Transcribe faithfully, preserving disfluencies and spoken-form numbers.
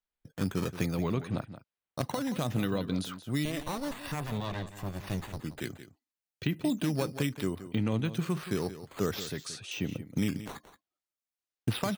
into the thing that we're looking at. According to Anthony Robbins, we always have a model for the things that we do. People do what they do in order to fulfill their six human needs. It's fine